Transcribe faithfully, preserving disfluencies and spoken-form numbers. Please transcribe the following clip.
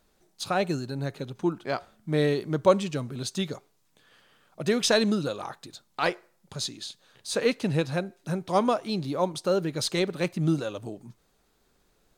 trækket i den her katapult ja. med, med bungee jump eller stikker. Og det er jo ikke særlig middelalderagtigt. Nej, præcis. Så Aikenhead, han, han drømmer egentlig om stadigvæk at skabe et rigtigt middelaldervåben.